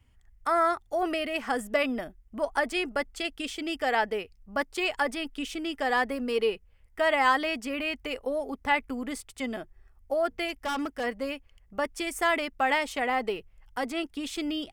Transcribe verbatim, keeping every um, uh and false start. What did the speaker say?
हां ओह् मेरे हस्बैंड न बो अजें बच्चे किश निं करा दे बच्चे अजें किश निं करा दे मेरे घरैआह्‌ले जेह्ड़े ते ओह् उत्थै टूरिस्ट च न ओह् ते कम्म करदे बच्चे साढ़े पढ़ै शड़ै दे अजें किश निं